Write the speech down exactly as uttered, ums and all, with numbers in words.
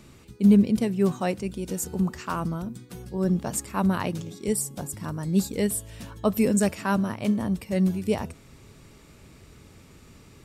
In dem Interview heute geht es um Karma und was Karma eigentlich ist, was Karma nicht ist, ob wir unser Karma ändern können, wie wir